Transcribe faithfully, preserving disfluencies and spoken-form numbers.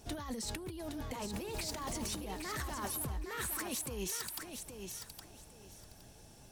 Duales Studium, dein Weg startet hier. Mach was, mach's richtig. Mach's richtig.